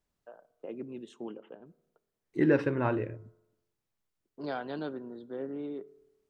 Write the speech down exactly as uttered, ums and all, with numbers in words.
تعجبني بسهولة، فاهم؟ ايه الافلام العاليه يعني؟ يعني انا بالنسبة لي